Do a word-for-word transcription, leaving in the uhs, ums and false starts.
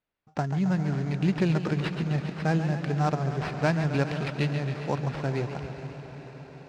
Танина незамедлительно провести неофициальное пленарное заседание для обсуждения реформы Совета.